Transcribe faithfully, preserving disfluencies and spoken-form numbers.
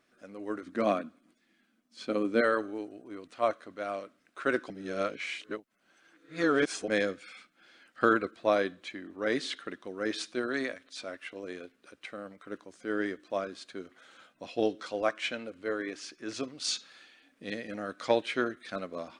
and the Word of God. So there we'll, we'll talk about critical here if you may have heard applied to race, critical race theory. It's actually a, a term. Critical theory applies to a whole collection of various isms in, in our culture, kind of a